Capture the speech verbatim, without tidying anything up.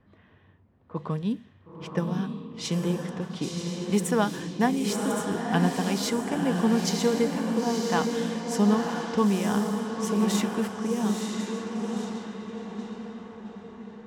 ここに人は死んでいくとき、実は何一つあなたが一生懸命この地上で蓄えたその富やその祝福や